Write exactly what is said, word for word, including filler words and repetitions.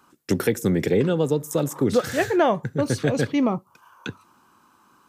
Du kriegst nur Migräne, aber sonst ist alles gut. So, ja, genau. Das ist alles prima.